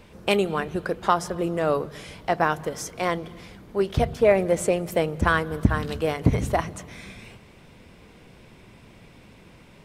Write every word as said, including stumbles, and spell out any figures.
anyone who could possibly know about this. And we kept hearing the same thing time and time again, is that